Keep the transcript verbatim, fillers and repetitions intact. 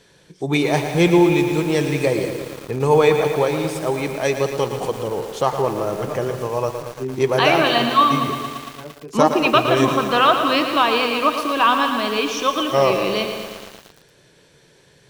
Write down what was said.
وبيأهله للدنيا اللي جايه، ان هو يبقى كويس او يبقى يبطل مخدرات. صح ولا بتكلم في غلط؟ يبقى ده ايوه، لانه ممكن يبطل مخدرات ويطلع يروح سوق العمل ما يلاقيش شغل فيلاقي.